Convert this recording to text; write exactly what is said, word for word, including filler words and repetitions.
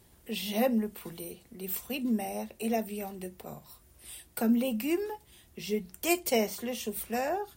J'aime le poulet, les fruits de mer et la viande de porc. Comme légumes, je déteste le chou-fleur